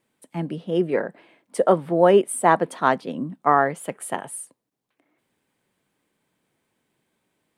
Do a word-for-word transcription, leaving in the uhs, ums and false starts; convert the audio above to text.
and behavior to avoid sabotaging our success.